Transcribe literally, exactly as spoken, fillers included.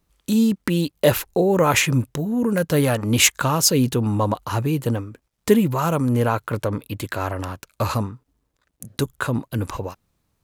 E P F O राशिं पूर्णतया निष्कासयितुं मम आवेदनं त्रिवारं निराकृतम् इति कारणात् अहं दुःखम् अनुभवामि।